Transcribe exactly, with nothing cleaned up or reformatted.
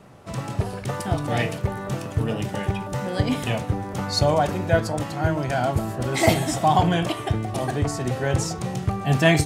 Oh, great. Really great. Really? Yeah. So I think that's all the time we have for this installment of Big City Grits. And thanks